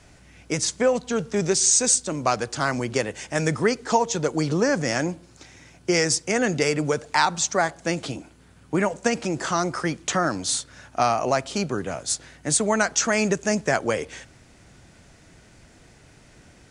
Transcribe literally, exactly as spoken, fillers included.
It's filtered through the system by the time we get it. And the Greek culture that we live in is inundated with abstract thinking. We don't think in concrete terms uh, like Hebrew does. And so we're not trained to think that way.